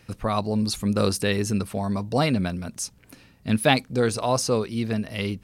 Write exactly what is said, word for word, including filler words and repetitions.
with problems from those days in the form of Blaine amendments. In fact, there's also even a